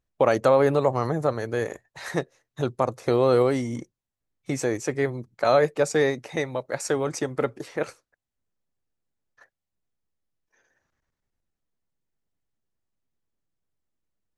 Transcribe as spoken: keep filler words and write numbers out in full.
Por ahí estaba viendo los memes también de el partido de hoy y, y se dice que cada vez que hace que Mbappé hace gol siempre pierde.